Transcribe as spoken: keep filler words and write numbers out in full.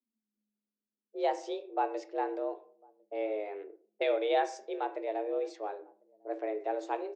Y así van mezclando eh, teorías y material audiovisual referente a los aliens